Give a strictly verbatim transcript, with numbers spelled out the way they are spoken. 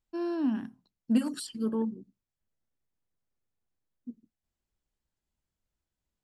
음, 미국식으로.